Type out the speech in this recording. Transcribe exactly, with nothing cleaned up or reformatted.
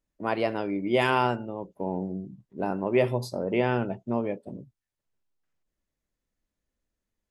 Mariana Viviano, con la novia José Adrián, la exnovia también.